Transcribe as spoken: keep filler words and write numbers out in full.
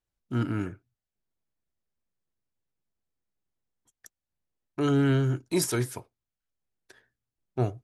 음음. 음, 있어, 있어. 어.